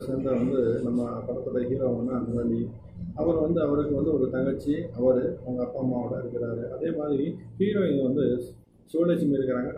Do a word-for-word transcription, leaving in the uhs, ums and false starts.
சேர்ந்தால் வந்து நம்ம படத்தோட ஹீரோவுன்னா முரளி, அவர் வந்து அவருக்கு வந்து ஒரு தங்கச்சி, அவர் அவங்க அப்பா அம்மாவோட இருக்கிறாரு. அதே மாதிரி ஹீரோயின் வந்து சிவலட்சுமி இருக்கிறாங்க.